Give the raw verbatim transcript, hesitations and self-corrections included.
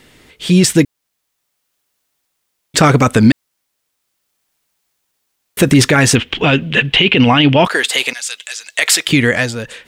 He's the talk about the that these guys have uh, taken. Lonnie Walker has taken as, a, as an executor, as a